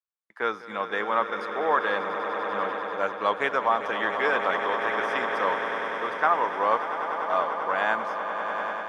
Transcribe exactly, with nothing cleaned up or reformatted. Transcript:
because you know they went up and scored, and you know that's okay, Devontae, you're good. Like go take a seat. So it was kind of a rough uh, Rams